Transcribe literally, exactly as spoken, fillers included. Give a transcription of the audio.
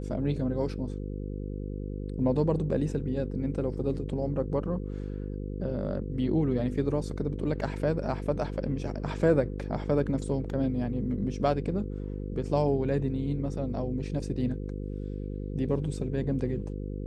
في امريكا، مرجعوش مصر. الموضوع برضو بقى ليه سلبيات، ان انت لو فضلت طول عمرك بره آه بيقولوا يعني في دراسة كده بتقولك احفاد احفاد احفاد مش احفادك احفادك نفسهم كمان يعني مش بعد كده بيطلعوا لا دينيين مثلا او مش نفس دينك. دي برضو سلبية جامدة جدا.